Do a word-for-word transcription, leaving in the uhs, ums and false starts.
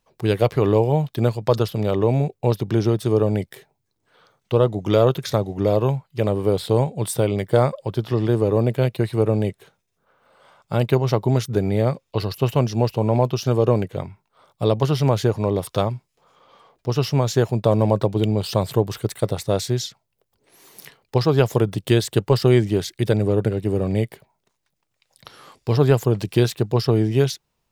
που για κάποιο λόγο την έχω πάντα στο μυαλό μου ως διπλή ζωή της Βερονίκ. Τώρα γκουγκλάρω και ξαναγκουγκλάρω για να βεβαιωθώ ότι στα ελληνικά ο τίτλος λέει Βερόνικα και όχι Βερονίκ. Αν και όπως ακούμε στην ταινία, ο σωστός τονισμός του ονόματος είναι Βερόνικα. Αλλά πόσο σημασία έχουν όλα αυτά, πόσο σημασία έχουν τα ονόματα που δίνουμε στους ανθρώπους και τις καταστάσεις, πόσο διαφορετικές και πόσο ίδιες ήταν η Βερόνικα και η Βερονίκ, πόσο διαφορετικές και πόσο ίδιες